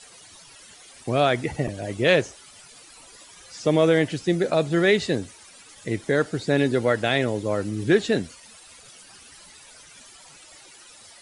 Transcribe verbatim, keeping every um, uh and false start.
Well, I, I guess. Some other interesting observations. A fair percentage of our dinos are musicians.